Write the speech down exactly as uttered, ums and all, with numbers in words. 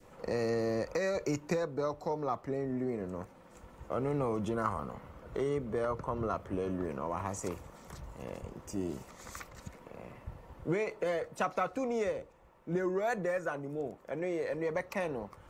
eh e te Belcom la plein lune no ono no ogina ho no e Belcom la plein lune no wa ha say eh ti we eh chapter two ni e le roi des animaux eno eno e be kan no